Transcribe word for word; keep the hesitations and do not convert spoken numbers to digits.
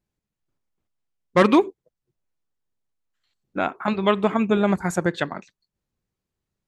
برضو. لا الحمد برضو الحمد لله ما اتحسبتش يا معلم.